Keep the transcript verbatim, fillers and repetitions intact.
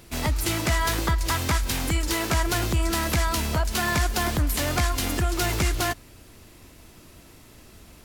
От тебя а -а -а, диджей барменки назвал, папа потанцевал, другой ты по...